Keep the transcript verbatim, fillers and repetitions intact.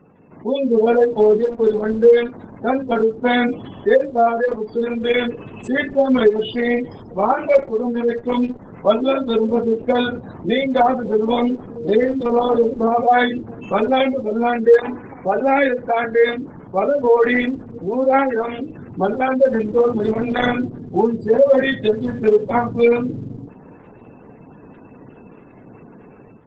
பூங்குவலை கோதில் ஒரு வந்தேன் கண் படுத்தேன் தேர்பாதை உற்றிருந்தேன் சீர்கோமலை வெற்றி வாழ்ந்த குறுநிலைக்கும் வல்லல் பெரும்பதுக்கள் நீங்காது செல்வம் நெய்ந்தலாறு நாளாய் பல்லாண்டு பல்லாண்டு பல்லாயிரத்தாண்டு பல கோடி நூறாயிரம் மல்லாண்ட நின்றோர் மணிவண்ணன் உன் சேவடி சென்று திருப்பாப்பு